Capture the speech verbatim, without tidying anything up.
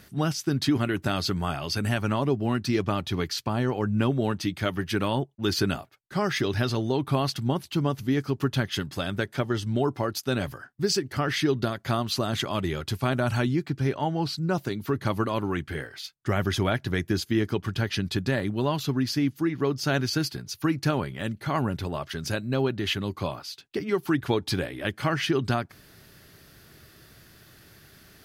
Less than two hundred thousand miles and have an auto warranty about to expire or no warranty coverage at all? Listen up. CarShield has a low-cost month-to-month vehicle protection plan that covers more parts than ever. Visit carshield.com slash audio to find out how you could pay almost nothing for covered auto repairs. Drivers who activate this vehicle protection today will also receive free roadside assistance, free towing, and car rental options at no additional cost. Get your free quote today at carshield dot com.